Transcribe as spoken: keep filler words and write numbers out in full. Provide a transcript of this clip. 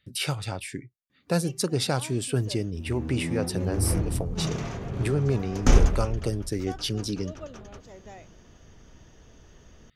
跳下去，但是这个下去的瞬间你就必须要承担死的风险，你就会面临一个刚跟这些经济跟